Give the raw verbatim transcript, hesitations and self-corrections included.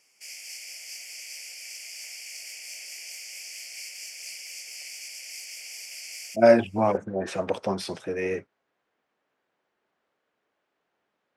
Ouais, je vois, ouais, c'est important de s'entraider.